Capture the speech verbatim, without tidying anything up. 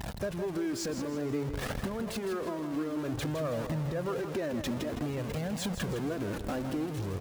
That will do, said Milady. Go into your own room, and tomorrow endeavor again to get me an answer to the letter I gave you.